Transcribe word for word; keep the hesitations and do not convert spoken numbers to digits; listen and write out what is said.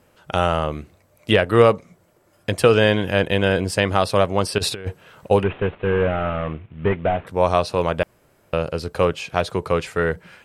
Um, yeah, I grew up until then in, a, in the same household. I have one sister, older sister, um, big basketball household. My dad uh, as a coach, high school coach for